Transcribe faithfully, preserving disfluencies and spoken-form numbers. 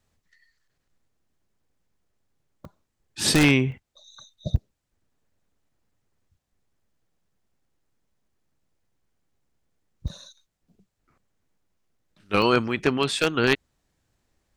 Sim. Não, é muito emocionante.